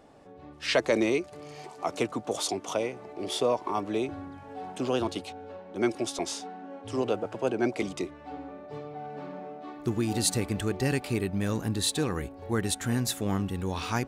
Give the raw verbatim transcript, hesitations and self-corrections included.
Chaque année, à quelques pourcents près, on sort un blé toujours identique, de même constance, toujours de, à peu près de même qualité. The wheat is taken to a dedicated mill and distillery where it is transformed into a high